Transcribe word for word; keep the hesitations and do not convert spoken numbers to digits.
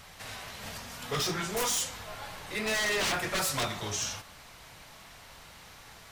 Ο εξοπλισμός είναι αρκετά σημαντικός.